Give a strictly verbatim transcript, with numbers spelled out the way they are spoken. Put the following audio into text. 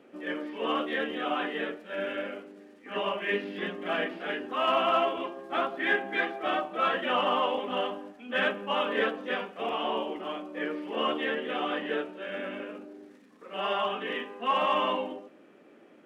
Der vor der Jahre, ja, bisschen kein sein Tau, das wird gestoppt der Jauna, nicht verliert der Fauna, der vor der Jahre, Rally Pau.